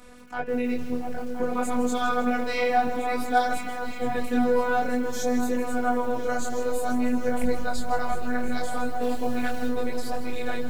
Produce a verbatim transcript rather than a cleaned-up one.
para mantener el asfalto, combinando el versátil y